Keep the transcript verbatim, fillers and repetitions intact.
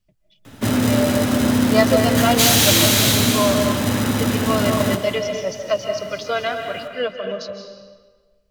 le hace tan mal ese tipo, este tipo de comentarios hacia, hacia su persona, por ejemplo los famosos.